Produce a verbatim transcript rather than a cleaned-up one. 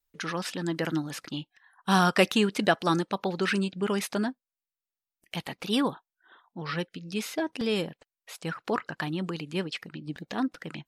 Джослин обернулась к ней. «А какие у тебя планы по поводу женитьбы Ройстона?» «Это трио уже пятьдесят лет, с тех пор, как они были девочками-дебютантками,